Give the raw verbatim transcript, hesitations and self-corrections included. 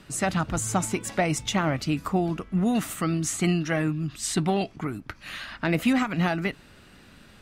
set up a Sussex-based charity called Wolfram Syndrome Support Group. And if you haven't heard of it,